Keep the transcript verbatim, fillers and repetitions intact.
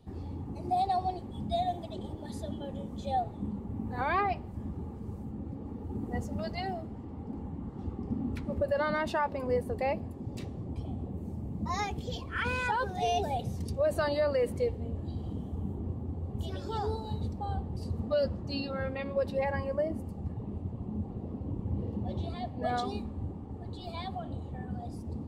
And then I want to eat that. I'm going to eat my sun butter jelly. All right. That's what we'll do. We'll put that on our shopping list, okay? Okay. Okay, I have a list. What's on your list, Tiffany? Can you list box? Well, do you remember what you had on your list? What you have? No. What you, what you have on your list?